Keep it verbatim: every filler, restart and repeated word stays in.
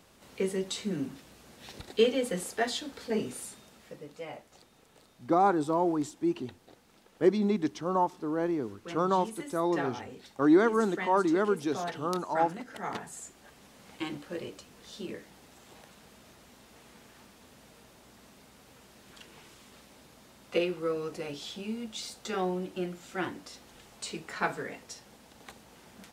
is a tomb. It is a special place for the dead. God is always speaking. Maybe you need to turn off the radio or when turn Jesus off the television. Died, are you ever in the car? Do you ever just turn off the cross and put it here? They rolled a huge stone in front to cover it.